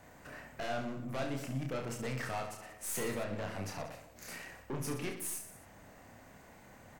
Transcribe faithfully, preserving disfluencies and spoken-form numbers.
ähm, weil ich lieber das Lenkrad selber in der Hand habe. Und so gibt es